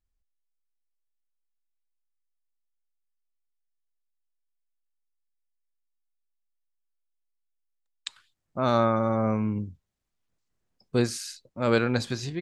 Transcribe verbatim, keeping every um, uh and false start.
Am, pues, a ver, en específico.